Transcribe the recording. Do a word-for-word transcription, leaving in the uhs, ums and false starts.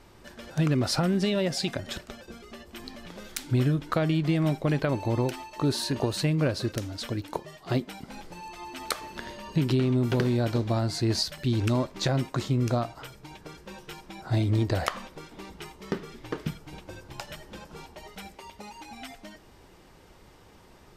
はい、でもさんぜんえんは安いからちょっと。メルカリでもこれ多分ご、ろく、ごせんえんぐらいすると思います。これいっこ。はい。で、ゲームボーイアドバンス エスピー のジャンク品が、はい、にだい。